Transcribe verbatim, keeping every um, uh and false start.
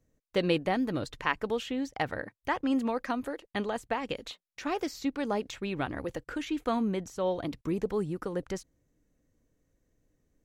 that made them the most packable shoes ever. That means more comfort and less baggage. Try the super light Tree Runner with a cushy foam midsole and breathable eucalyptus